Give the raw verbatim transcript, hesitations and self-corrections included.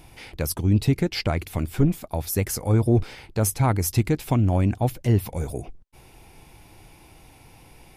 Das Grünticket steigt von fünf auf sechs Euro, das Tagesticket von neun auf elf Euro.